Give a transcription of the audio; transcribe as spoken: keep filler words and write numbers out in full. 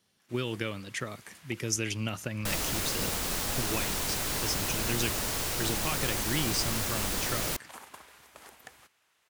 will go in the truck because there's nothing that keeps it white, essentially. There's a, there's a pocket of grease on the front of the truck,